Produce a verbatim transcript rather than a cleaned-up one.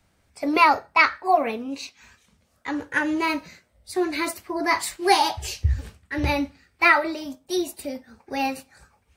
to melt that orange, um, and then someone has to pull that switch, and then that will leave these two with